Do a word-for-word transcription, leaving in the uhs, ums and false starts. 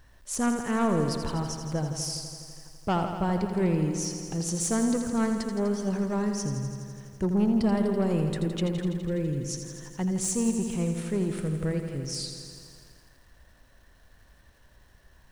Some hours passed thus, but by degrees, as the sun declined towards the horizon, the wind died away into a gentle breeze, and the sea became free from breakers.